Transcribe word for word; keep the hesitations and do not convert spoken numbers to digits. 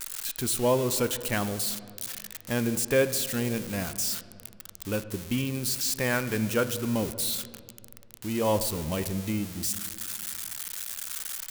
to swallow such camels, and instead strain at gnats. Let the beams stand and judge the motes. We also might indeed be